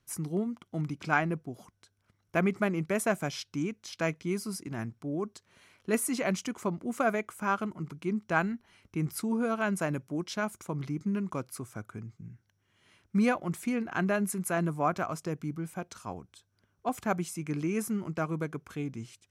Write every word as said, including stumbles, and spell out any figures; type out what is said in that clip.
rund um die kleine Bucht. Damit man ihn besser versteht, steigt Jesus in ein Boot, lässt sich ein Stück vom Ufer wegfahren und beginnt dann, den Zuhörern seine Botschaft vom liebenden Gott zu verkünden. Mir und vielen anderen sind seine Worte aus der Bibel vertraut. Oft habe ich sie gelesen und darüber gepredigt.